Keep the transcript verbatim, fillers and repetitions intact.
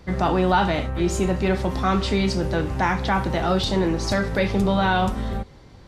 But we love it. You see the beautiful palm trees with the backdrop of the ocean and the surf breaking below.